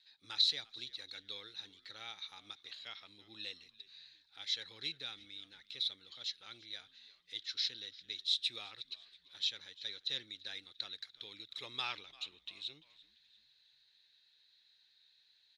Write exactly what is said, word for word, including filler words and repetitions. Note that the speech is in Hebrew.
מעשה הפוליטי הגדול הנקרא המהפכה המהוללת, אשר הורידה מן הכס המלוכה של אנגליה את שושלת בית סטיוארט, אשר הייתה יותר מדי נוטה לקתוליות, כלומר לאבסולוטיזם,